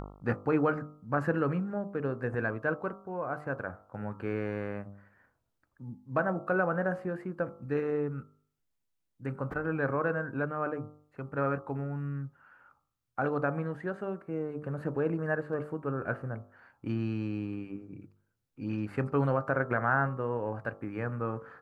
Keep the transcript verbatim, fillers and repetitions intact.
Después igual va a ser lo mismo, pero desde la mitad del cuerpo hacia atrás. Como que van a buscar la manera sí o sí tam- de, de encontrar el error en el- la nueva ley. Siempre va a haber como un algo tan minucioso que, que no se puede eliminar eso del fútbol al final. Y, y siempre uno va a estar reclamando o va a estar pidiendo.